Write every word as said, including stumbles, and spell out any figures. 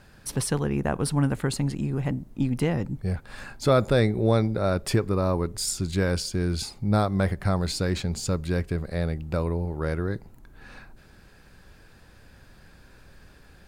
facility. That was one of the first things that you had you did. Yeah. So I think one uh, tip that I would suggest is not make a conversation subjective, anecdotal rhetoric.